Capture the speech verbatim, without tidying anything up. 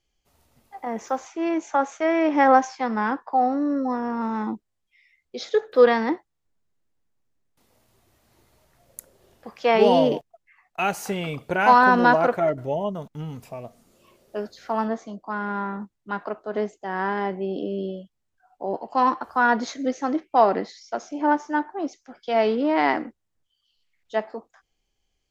É só se, só se relacionar com a estrutura, né? Porque aí, Bom, assim, com para a acumular macro, carbono, hum, fala. eu tô falando assim, com a macroporosidade e ou, com, a, com a distribuição de poros, só se relacionar com isso, porque aí é, já que o